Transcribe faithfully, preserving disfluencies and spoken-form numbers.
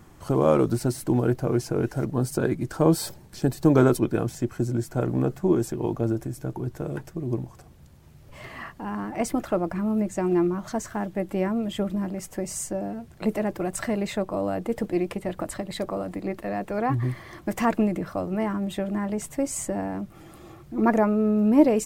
ხება, როდესაც სტუმარი თავისავე თარგმანს წაიკითხავს, შენ თვითონ გადაწყვეტი ამ სიფხიზლის თარგმნა თუ ეს იყო გაზეთის დაკვეთა თუ როგორ მოხდა? ეს მოთხრობა გამომიგზავნა მალხას ხარბედიამ, ჟურნალისტვის ლიტერატურა ცხელი შოკოლადი, თუ პირიქით ერქვა ცხელი შოკოლადი ლიტერატურა. მე თარგმნიდი ხოლმე ამ ჟურნალისტვის, მაგრამ მე